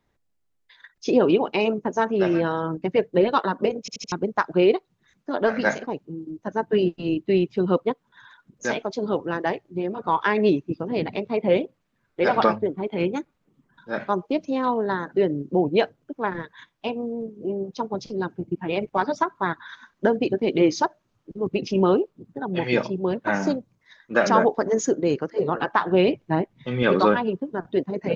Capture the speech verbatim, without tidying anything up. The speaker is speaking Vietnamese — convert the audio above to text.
Chị hiểu ý của em. Thật ra Dạ thì vâng. ờ, cái việc đấy gọi là bên chị là bên tạo ghế đấy. Tức là đơn À vị sẽ dạ. phải ừ, thật ra tùy tùy trường hợp nhé. Sẽ Dạ. có trường hợp là đấy, nếu mà có ai nghỉ thì có thể là em thay thế. Đấy là Dạ gọi là vâng. tuyển thay thế nhé. Dạ. Còn tiếp theo là tuyển bổ nhiệm, tức là em ừ, trong quá trình làm việc thì thấy em quá xuất sắc và đơn vị có thể đề xuất một vị trí mới, tức là Em một vị hiểu. trí mới phát À sinh dạ cho dạ. bộ phận nhân sự để có thể gọi là tạo ghế đấy. Em Thì hiểu có rồi. hai hình thức là tuyển thay thế